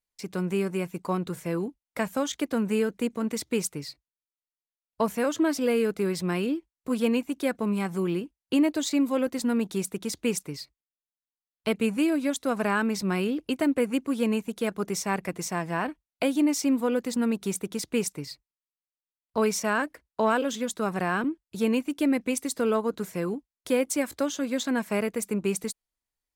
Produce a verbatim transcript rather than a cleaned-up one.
των δύο διαθηκών του Θεού, καθώς και των δύο τύπων της πίστης. Ο Θεός μας λέει ότι ο Ισμαήλ, που γεννήθηκε από μια δούλη, είναι το σύμβολο της νομικίστικης πίστης. Επειδή ο γιος του Αβραάμ Ισμαήλ ήταν παιδί που γεννήθηκε από τη σάρκα της Αγάρ, έγινε σύμβολο της νομικίστικης πίστης. Ο Ισαάκ, ο άλλος γιος του Αβραάμ, γεννήθηκε με πίστη στο Λόγο του Θεού, και έτσι αυτός ο γιος αναφέρεται στην πίστη